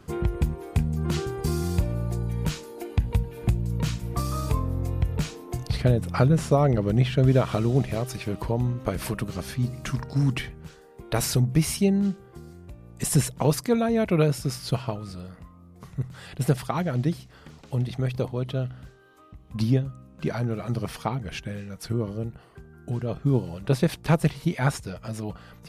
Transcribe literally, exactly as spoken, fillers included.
Ich kann jetzt alles sagen, aber nicht schon wieder Hallo und herzlich willkommen bei Fotografie tut gut. Das so ein bisschen, ist es ausgeleiert oder ist es zu Hause? Das ist eine Frage an dich und ich möchte heute dir die eine oder andere Frage stellen als Hörerin oder Hörer. Und das wäre tatsächlich die erste. Also